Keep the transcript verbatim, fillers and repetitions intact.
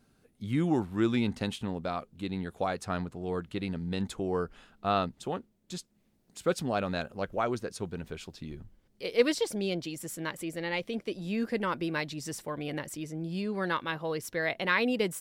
you were really intentional about getting your quiet time with the Lord, getting a mentor. Um, so I want just spread some light on that. Like, why was that so beneficial to you? It was just me and Jesus in that season. And I think that you could not be my Jesus for me in that season. You were not my Holy Spirit. And I needed